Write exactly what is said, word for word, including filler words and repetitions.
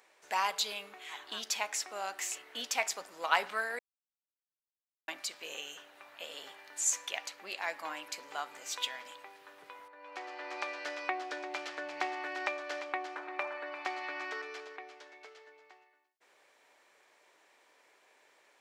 badging, e-textbooks, e-textbook library. It's going to be a skit. We are going to love this journey.